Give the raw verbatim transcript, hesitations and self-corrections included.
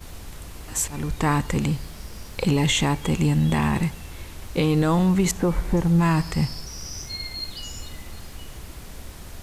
Salutateli e lasciateli andare e non vi soffermate